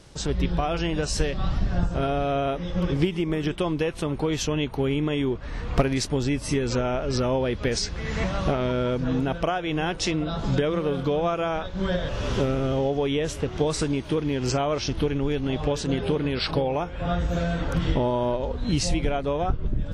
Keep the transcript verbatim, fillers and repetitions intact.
posveti pažnje i da se uh, vidi među tom decom koji su oni koji imaju predispozicije za, za ovaj pesak. Uh, na pravi način Beograd odgovara, uh, ovo jeste poslednji turnir, završni turnir, ujedno i poslednji turnir škola o, i svih gradova.